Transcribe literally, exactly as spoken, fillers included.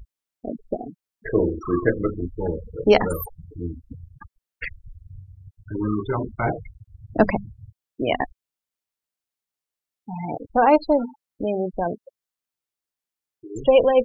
So. Cool. So we kept looking forward to it. Yes. Mm. And we'll jump back. Okay. Yeah. Alright, so I should maybe jump straight leg